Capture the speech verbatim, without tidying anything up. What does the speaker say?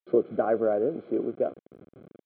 So let's dive right in and see what we've got.